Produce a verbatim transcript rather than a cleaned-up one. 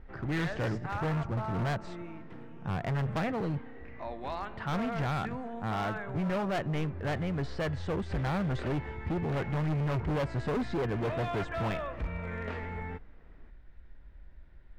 career started with the Twins, went to the Mets, uh, and then finally, Tommy John. Uh, we know that name. That name is said so synonymously, people don't even know who that's associated with at this point.